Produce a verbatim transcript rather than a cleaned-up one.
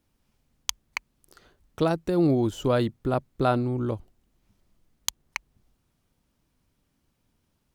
Klaten wo suayi pla-pla nulo.